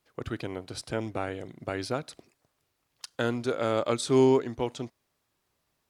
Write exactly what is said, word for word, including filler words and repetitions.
what we can understand by um, by that. And uh, also important